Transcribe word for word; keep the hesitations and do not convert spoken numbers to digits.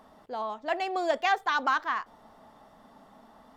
หรอแล้วในมือแก้วสตาร์บัคอะ